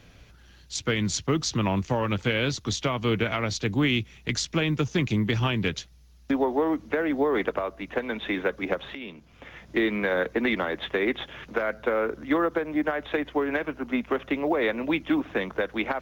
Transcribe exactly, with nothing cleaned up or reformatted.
Spain's spokesman on foreign affairs, Gustavo de Aristegui, explained the thinking behind it. We were wor very worried about the tendencies that we have seen in uh, in the United States, that uh, Europe and the United States were inevitably drifting away. And we do think that we have